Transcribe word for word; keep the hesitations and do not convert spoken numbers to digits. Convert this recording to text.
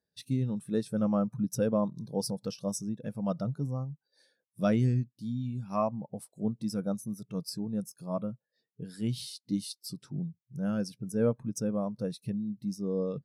gehen und vielleicht, wenn er mal einen Polizeibeamten draußen auf der Straße sieht, einfach mal Danke sagen, weil die haben aufgrund dieser ganzen Situation jetzt gerade richtig zu tun. Ja, also ich bin selber Polizeibeamter, ich kenne diese